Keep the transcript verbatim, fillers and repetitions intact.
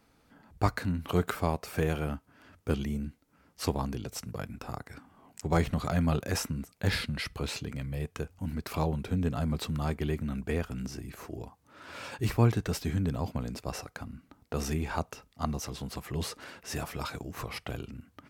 Backen, Rückfahrt, Fähre, Berlin. So waren die letzten beiden Tage. Wobei ich noch einmal Essen, Eschensprösslinge mähte und mit Frau und Hündin einmal zum nahegelegenen Bärensee fuhr. Ich wollte, dass die Hündin auch mal ins Wasser kann. Der See hat, anders als unser Fluss, sehr flache Uferstellen.